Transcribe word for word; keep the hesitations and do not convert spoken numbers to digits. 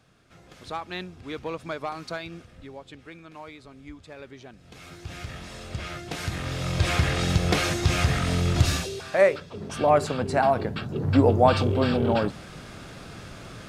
What's happening? We're Bullet for My Valentine. You're watching Bring the Noise on U Television. Hey, it's Lars from Metallica. You are watching Bring the Noise.